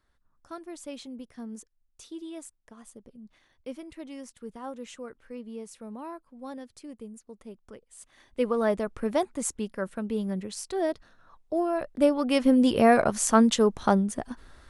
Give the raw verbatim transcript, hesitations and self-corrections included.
Conversation becomes tedious gossiping. If introduced without a short previous remark, one of two things will take place. They will either prevent the speaker from being understood, or they will give him the air of Sancho Panza.